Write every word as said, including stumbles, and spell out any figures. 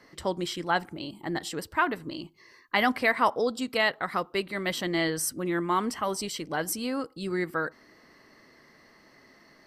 told me she loved me and that she was proud of me. I don't care how old you get or how big your mission is. When your mom tells you she loves you, you revert.